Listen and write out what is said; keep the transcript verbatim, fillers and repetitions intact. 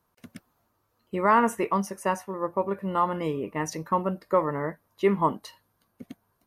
He ran as the unsuccessful Republican nominee against incumbent Governor Jim Hunt.